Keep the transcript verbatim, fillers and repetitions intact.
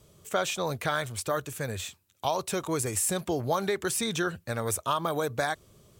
Professional and kind from start to finish. All it took was a simple one-day procedure, and I was on my way back